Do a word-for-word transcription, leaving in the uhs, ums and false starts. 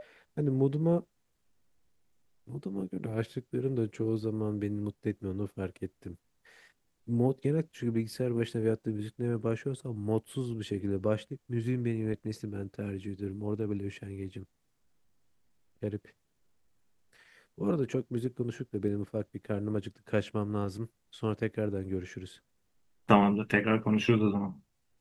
Hani moduma moduma göre açtıklarım da çoğu zaman beni mutlu etmiyor, onu fark ettim. Mod genel, çünkü bilgisayar başına veyahut da müzik dinlemeye başlıyorsam modsuz bir şekilde başlayıp müziğin beni yönetmesini ben tercih ediyorum. Orada bile üşengecim. Garip. Bu arada çok müzik konuştuk da benim ufak bir karnım acıktı. Kaçmam lazım. Sonra tekrardan görüşürüz. Tamamdır. Tekrar konuşuruz o zaman.